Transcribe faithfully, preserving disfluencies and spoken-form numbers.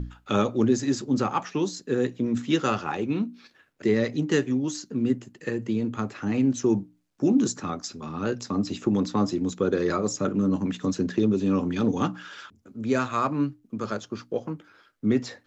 Und es ist unser Abschluss im Viererreigen der Interviews mit den Parteien zur Bundestagswahl zwanzig fünfundzwanzig. Ich muss bei der Jahreszeit immer noch mich konzentrieren, wir sind ja noch im Januar. Wir haben bereits gesprochen mit